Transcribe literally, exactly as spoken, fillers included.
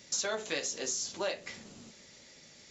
Surface is slick.